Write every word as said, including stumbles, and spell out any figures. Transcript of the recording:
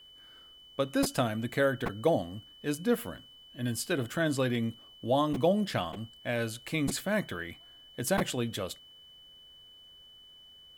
But this time the character Gong is different, and instead of translating Wang Gongchang as King's Factory, it's actually just